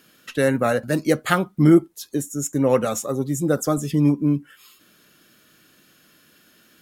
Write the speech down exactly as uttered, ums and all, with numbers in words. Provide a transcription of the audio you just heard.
stellen, weil wenn ihr Punk mögt, ist es genau das. Also die sind da zwanzig Minuten